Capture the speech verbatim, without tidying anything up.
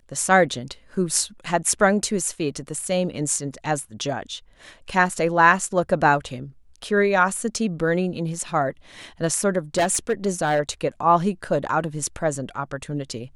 The sergeant, who had sprung to his feet at the same instant as the judge, cast a last look about him, curiosity burning in his heart, and a sort of desperate desire to get all he could out of his present opportunity.